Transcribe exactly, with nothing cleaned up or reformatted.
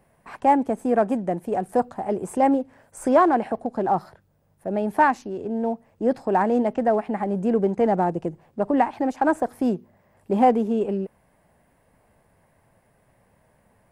أحكام كثيرة جدا في الفقه الإسلامي صيانة لحقوق الآخر، فما ينفعش إنه يدخل علينا كده وإحنا هنديله بنتنا بعد كده، يبقى كل إحنا مش هنثق فيه لهذه